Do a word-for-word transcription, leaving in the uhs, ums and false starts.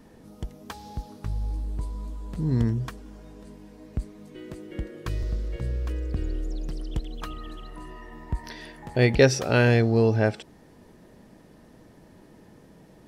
Hmm. I guess I will have to